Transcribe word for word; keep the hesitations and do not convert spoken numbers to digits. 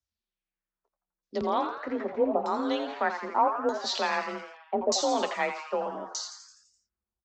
De man krige gjin behanneling foar syn alkoholferslaving en persoanlikheidsstoarnis.